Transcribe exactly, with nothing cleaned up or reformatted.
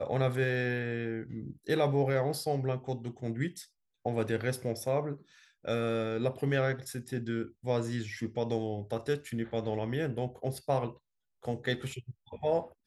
On avait élaboré ensemble un code de conduite, on va dire responsable. Euh, la première règle, c'était de, vas-y, je suis pas dans ta tête, tu n'es pas dans la mienne. Donc, on se parle quand quelque chose ne va pas.